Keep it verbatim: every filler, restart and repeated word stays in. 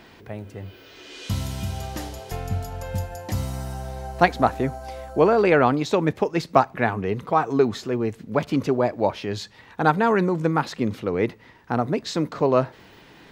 Painting. Thanks, Matthew. Well, earlier on you saw me put this background in quite loosely with wet into wet washers, and I've now removed the masking fluid and I've mixed some colour